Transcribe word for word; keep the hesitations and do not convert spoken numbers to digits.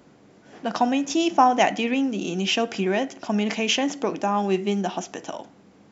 The committee found that during the initial period communications broke down within the hospital